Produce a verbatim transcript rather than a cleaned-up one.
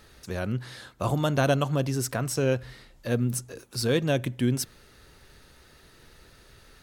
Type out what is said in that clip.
werden, warum man da dann nochmal dieses ganze ähm, Söldner-Gedöns